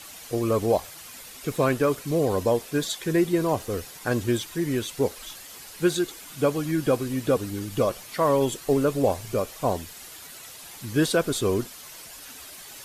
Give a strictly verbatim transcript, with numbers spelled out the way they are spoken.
Au revoir. To find out more about this Canadian author and his previous books, visit w w w dot charles olevoix dot com. This episode